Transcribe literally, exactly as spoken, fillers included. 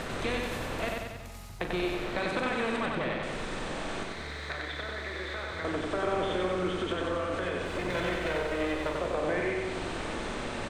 Και εκεί, καλησπέρα κύριε Δήμαρχε. Καλησπέρα και σε εσάς. Καλησπέρα σε όλους τους ακροατές. Είναι αλήθεια ότι σε αυτά τα μέρη